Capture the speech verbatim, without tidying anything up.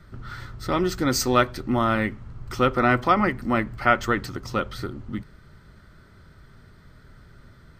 So I'm just going to select my clip, and I apply my, my patch right to the clip. So we